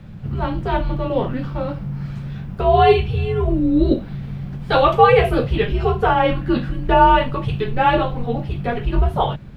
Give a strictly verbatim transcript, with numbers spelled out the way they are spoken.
ล้างจานมาตลอดเลยค่ะก้อยพี่รู้แต่ว่าก้อยอย่าเสิร์ฟผิดแต่พี่เข้าใจมันเกิดขึ้นได้มันก็ผิดกันได้บางคนเขาก็ผิดกันแต่พี่ก็มาสอน